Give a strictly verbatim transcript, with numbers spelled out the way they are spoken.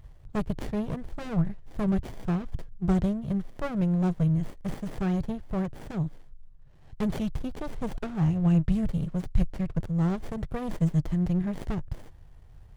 Like a tree in flower, so much soft, budding, informing loveliness is society for itself, and she teaches his eye why beauty was pictured with loves and graces attending her steps.